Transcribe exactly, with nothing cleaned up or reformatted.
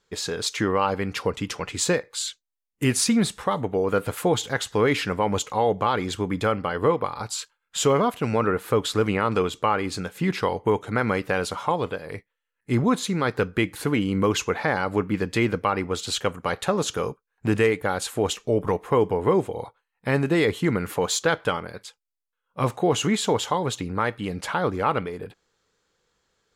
to arrive in twenty twenty-six. It seems probable that the first exploration of almost all bodies will be done by robots, so I've often wondered if folks living on those bodies in the future will commemorate that as a holiday. It would seem like the big three most would have would be the day the body was discovered by telescope, the day it got its first orbital probe or rover, and the day a human first stepped on it. Of course, resource harvesting might be entirely automated.